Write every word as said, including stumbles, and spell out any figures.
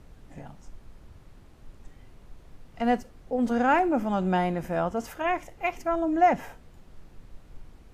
mijnenveld. En het ontruimen van het mijnenveld, dat vraagt echt wel om lef.